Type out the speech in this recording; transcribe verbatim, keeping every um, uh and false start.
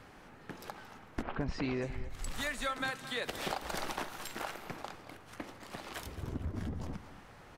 You can see that. Here's your med kit.